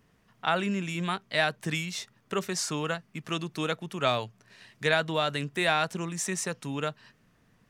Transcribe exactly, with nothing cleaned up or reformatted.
A Aline Lima é atriz, professora e produtora cultural, graduada em teatro, licenciatura